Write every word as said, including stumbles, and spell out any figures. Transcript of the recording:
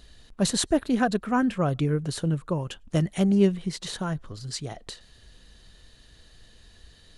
I suspect he had a grander idea of the Son of God than any of his disciples as yet.